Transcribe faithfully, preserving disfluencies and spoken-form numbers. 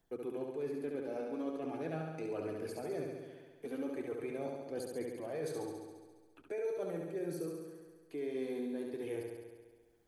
pero tú lo puedes interpretar de alguna otra manera e igualmente está bien. Eso es lo que yo opino respecto a eso. Pero también pienso que la inteligencia